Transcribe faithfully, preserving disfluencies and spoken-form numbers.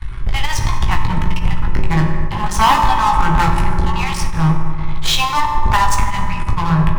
but it has been kept in pretty good repair and was all done over about fifteen years ago. Shingle, basket, and refloored.